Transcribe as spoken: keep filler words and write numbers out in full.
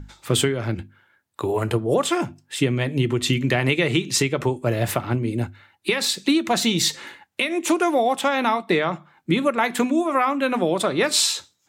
forsøger han. Go underwater, siger manden i butikken, da han ikke er helt sikker på, hvad det er, faren mener. Yes, lige præcis. Into the water and out there. We would like to move around in the water, yes.